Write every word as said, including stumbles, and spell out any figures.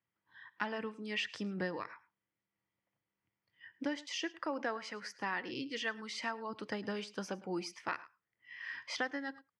ale również kim była. Dość szybko udało się ustalić, że musiało tutaj dojść do zabójstwa. Ślady